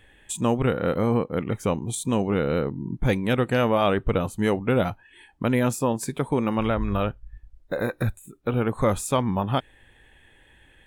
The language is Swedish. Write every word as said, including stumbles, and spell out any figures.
snor, uh, liksom, snor uh, pengar, då kan jag vara arg på den som gjorde det. Men i en sån situation när man lämnar ett religiöst sammanhang